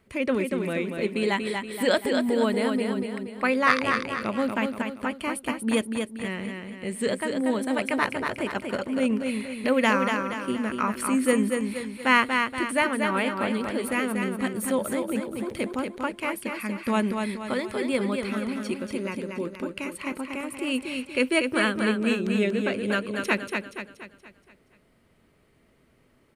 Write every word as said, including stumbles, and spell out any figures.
Thay đổi gì mới? Bởi vì là giữa từng mùa nữa mình quay lại có một vài podcast đặc biệt biệt giữa các mùa. Do vậy các bạn vẫn có thể gặp gỡ mình đâu đó khi mà off season. Và thực ra mà nói có những thời gian mà mình bận rộn đấy, mình cũng không thể podcast được hàng tuần. Có những thời điểm một tháng mình chỉ có thể làm được một podcast, hai podcast, thì cái việc mà mình nghỉ nhiều như vậy thì nó cũng chẳng chẳng chẳng